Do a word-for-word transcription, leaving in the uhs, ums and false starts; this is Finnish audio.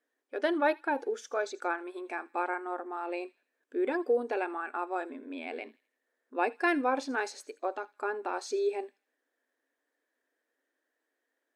Joten vaikka et uskoisikaan mihinkään paranormaaliin, pyydän kuuntelemaan avoimin mielin. Vaikka en varsinaisesti ota kantaa siihen,